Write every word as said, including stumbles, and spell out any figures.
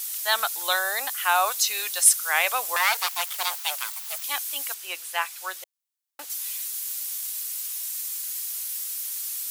them learn how to describe a word that I couldn't think of. I can't think of the exact word.